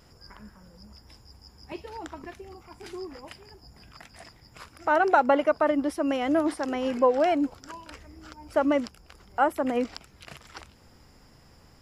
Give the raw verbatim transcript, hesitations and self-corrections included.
Saan kami? Ay, ito mo, pagdating mo pa sa dulo, okay na. Parang babalik ka pa rin doon sa may ano, sa may Bowen. Sa may, ah, sa may